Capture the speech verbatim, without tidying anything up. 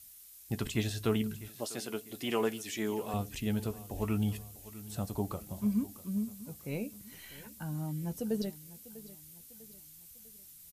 mně to přijde, že se to líbí, vlastně se do, do té role víc vžiju a přijde mi to pohodlný se na to koukat. No. Mm-hmm, mm-hmm, okay. um, na co bys řekl?